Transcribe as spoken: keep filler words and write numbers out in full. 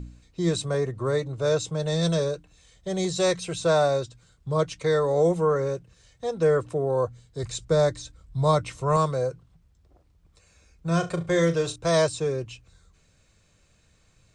He has made a great investment in it, and he's exercised much care over it, and therefore expects much from it. Now compare this passage